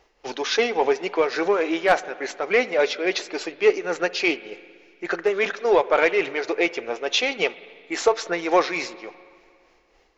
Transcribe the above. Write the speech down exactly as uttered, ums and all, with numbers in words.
В душе его возникло живое и ясное представление о человеческой судьбе и назначении. И когда мелькнула параллель между этим назначением и, собственно, его жизнью,